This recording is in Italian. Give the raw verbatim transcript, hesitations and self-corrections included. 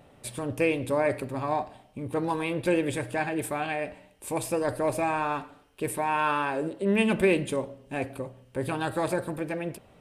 scontento, ecco, però in quel momento devi cercare di fare forse la cosa che fa il meno peggio, ecco, perché è una cosa completamente